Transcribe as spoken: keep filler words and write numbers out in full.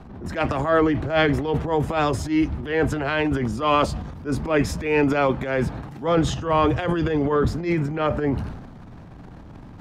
It's got the Harley pegs, low profile seat, Vance and Hines exhaust. This bike stands out, guys. Runs strong, everything works, needs nothing.